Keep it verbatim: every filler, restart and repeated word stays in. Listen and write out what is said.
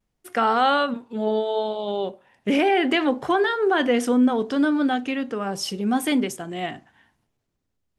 すかもう、えー、でもコナンまでそんな大人も泣けるとは知りませんでしたね。